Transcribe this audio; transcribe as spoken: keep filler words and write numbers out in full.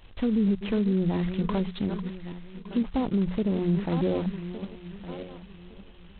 Toby had killed me of asking questions. He stopped me fiddling if I did.